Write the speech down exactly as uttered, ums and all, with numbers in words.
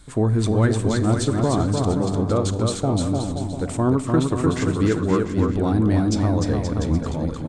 For his wife was not surprised, although dusk was falling, that Farmer Christopher should be at work for a blind man's holiday, as we call it.